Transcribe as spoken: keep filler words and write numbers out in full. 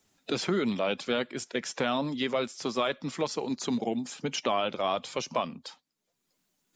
Das Höhenleitwerk ist extern jeweils zur Seitenflosse und zum Rumpf mit Stahldraht verspannt.